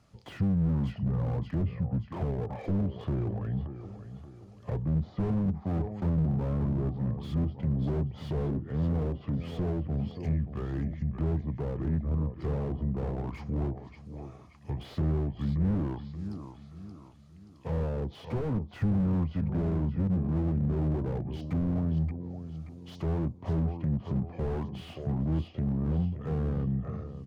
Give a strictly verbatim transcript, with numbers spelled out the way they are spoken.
two years now, I guess you could call it wholesaling. I've been selling for a friend of mine who has an existing website and also sells on eBay. He does about eight hundred thousand dollars worth of sales a year. Uh, started two years ago, didn't really know what I was doing. Started posting some parts and listing them, and